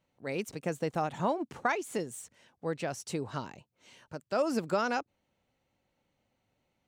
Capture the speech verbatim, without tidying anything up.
rates because they thought home prices were just too high. But those have gone up